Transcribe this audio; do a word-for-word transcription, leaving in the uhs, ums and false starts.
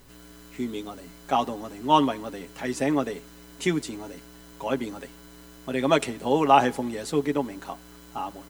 勸勉我哋、教導我哋、安慰我哋、提醒我哋、挑戰我哋、改變我哋。我哋咁嘅祈禱，乃係奉耶穌基督名求，阿門。